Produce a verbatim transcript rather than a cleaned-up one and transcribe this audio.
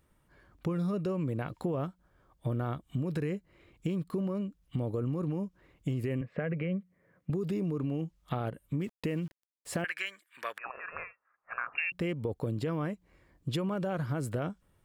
ᱯᱟᱹᱲᱦᱟᱹ ᱫᱚ ᱢᱮᱱᱟᱜ ᱠᱚᱣᱟ᱾ ᱚᱱᱟ ᱢᱩᱫᱽᱨᱮ ᱤᱧ ᱠᱩᱢᱟᱹᱝ ᱢᱚᱜᱚᱞ ᱢᱩᱨᱢᱩ, ᱤᱧᱨᱮᱱ ᱥᱟᱰᱜᱮᱧ ᱵᱩᱫᱤ ᱢᱩᱨᱢᱩ ᱟᱨ ᱢᱤᱫᱴᱮᱱ ᱥᱟᱰᱜᱮᱧ ᱵᱟᱹᱵᱩ ᱛᱮ ᱵᱚᱠᱚᱧ ᱡᱟᱶᱟᱭ ᱡᱚᱢᱟᱫᱟᱨ ᱦᱟᱸᱥᱫᱟ,